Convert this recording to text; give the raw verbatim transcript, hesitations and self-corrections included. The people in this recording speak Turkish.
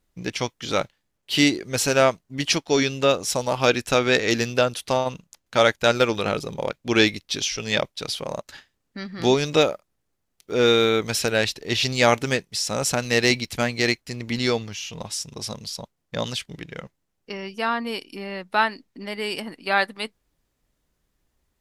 de çok güzel. Ki mesela birçok oyunda sana harita ve elinden tutan karakterler olur her zaman. Bak buraya gideceğiz, şunu yapacağız falan. Hı Bu hı. oyunda e, mesela işte eşin yardım etmiş sana. Sen nereye gitmen gerektiğini biliyormuşsun aslında sanırsam. Yanlış mı biliyorum? Ee, yani e, ben nereye yardım